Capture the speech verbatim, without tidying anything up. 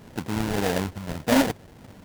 to do with it or anything like that.